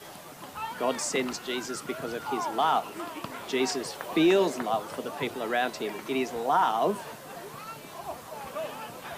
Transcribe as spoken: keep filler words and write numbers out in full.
God sends Jesus because of his love. Jesus feels love for the people around him. It is love